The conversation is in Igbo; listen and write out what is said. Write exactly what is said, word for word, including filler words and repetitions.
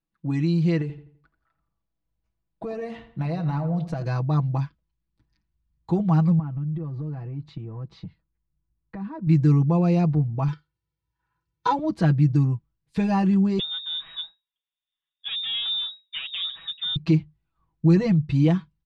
were ihere kwere na ya na anwụnta ga-agba mgba ka ụmụ anụmanụ ndị ọzọ ghara ịchị ya ọchị. Ka ha bidoro gbawa ya bụ mgba, anwụnta bidoro fegharịwe ike were mpi ya